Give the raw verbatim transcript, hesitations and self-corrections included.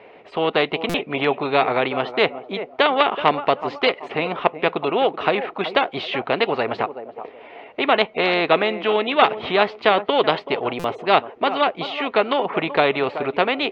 相対的に魅力が上がりまして、一旦は反発してせんはっぴゃくドルを回復したいっしゅうかんでございました。今ね、えー、画面上には冷やしチャートを出しておりますが、まずはいっしゅうかんの振り返りをするために